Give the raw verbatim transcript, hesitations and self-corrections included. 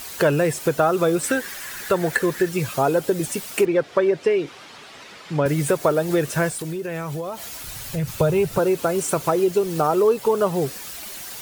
कल अस्पताल वयुसि त मूंखे उते जी हालत ॾिसी किरियत पई अचे। मरीज़ पलंग विरछाए सुम्ही रहिया हुआ ऐं परे परे ताईं सफ़ाईअ जो नालो ई कोन हो।